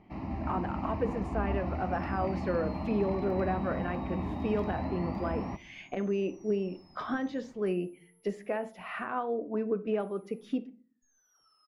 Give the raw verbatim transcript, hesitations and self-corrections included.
on the opposite side of, of a house or a field or whatever, and I could feel that beam of light. And we, we consciously discussed how we would be able to keep